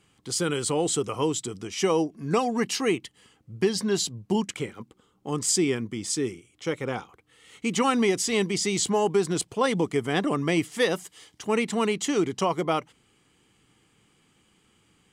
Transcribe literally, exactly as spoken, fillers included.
DeSena is also the host of the show No Retreat, Business Boot Camp on C N B C. Check it out. He joined me at C N B C's Small Business Playbook event on May fifth, twenty twenty-two to talk about